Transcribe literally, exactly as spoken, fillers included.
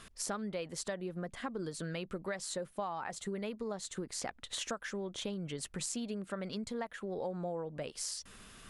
Someday, the study of metabolism may progress so far as to enable us to accept structural changes proceeding from an intellectual or moral base.